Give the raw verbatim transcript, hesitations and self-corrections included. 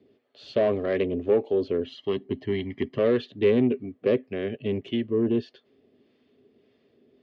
songwriting and vocals are split between guitarist Dan Boeckner and keyboardist